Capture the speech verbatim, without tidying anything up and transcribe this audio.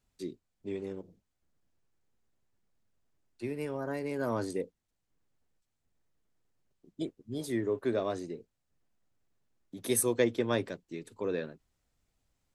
留年は。留年笑えねえな、マジで。にじゅうろくがマジでいけそうかいけまいかっていうところだよな。